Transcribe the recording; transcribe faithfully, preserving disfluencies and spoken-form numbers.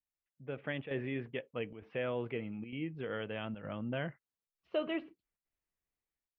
the franchisees get like with sales getting leads, or are they on their own there? So there's